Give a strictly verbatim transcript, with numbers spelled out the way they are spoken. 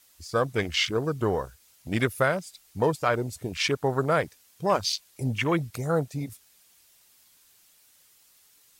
Something she'll adore. Need it fast? Most items can ship overnight. Plus, enjoy guaranteed